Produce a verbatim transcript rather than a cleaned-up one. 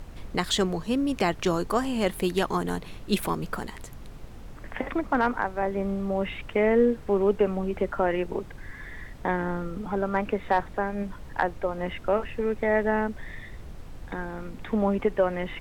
نقش مهمی در جایگاه حرفه‌ای آنان ایفا می‌کند. فکر می‌کنم اولین مشکل ورود به محیط کاری بود. حالا من که شخصاً از دانشگاه شروع کردم، تو محیط دانشگاه